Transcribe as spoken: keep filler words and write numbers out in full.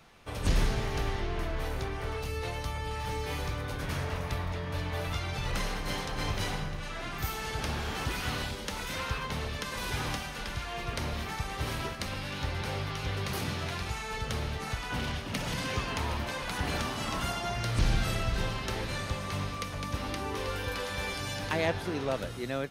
I absolutely love it. You know,